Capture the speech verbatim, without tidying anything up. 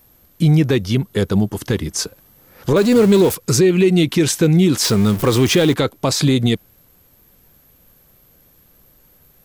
и не дадим этому повториться. Владимир Милов, заявления Кирстен Нильсен прозвучали как последнее